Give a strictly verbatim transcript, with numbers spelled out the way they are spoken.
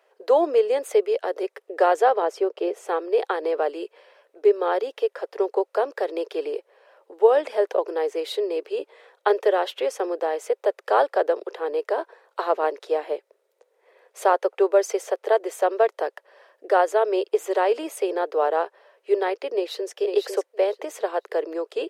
दो मिलियन से भी अधिक गाजा वासियों के सामने आने वाली बीमारी के खतरों को कम करने के लिए वर्ल्ड हेल्थ ऑर्गेनाइजेशन ने भी अंतर्राष्ट्रीय समुदाय से तत्काल कदम उठाने का आह्वान किया है। सात अक्टूबर से सत्रह दिसंबर तक गाजा में इजरायली सेना द्वारा यूनाइटेड नेशंस के एक सौ पैंतीस राहत कर्मियों की